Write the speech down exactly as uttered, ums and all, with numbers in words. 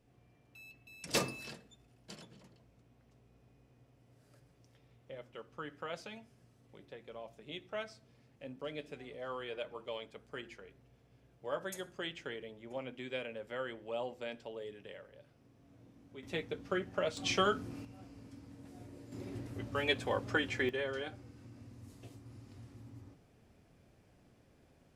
After pre-pressing, we take it off the heat press and bring it to the area that we're going to pre-treat. Wherever you're pre-treating, you want to do that in a very well-ventilated area. We take the pre-pressed shirt, we bring it to our pre-treat area.